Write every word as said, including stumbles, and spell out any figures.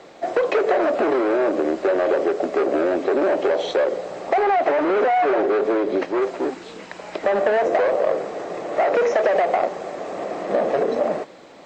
Porque está naturando, não tem nada a ver com pergunta, não é um troço sério. Como não? Primeiro, eu vou dizer que... Vamos começar. O que você quer da pauta? Não, televisão.